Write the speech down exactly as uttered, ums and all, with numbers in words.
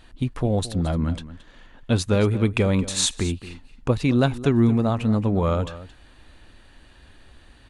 He paused a moment, as though he were going to speak, but he left the room without another word.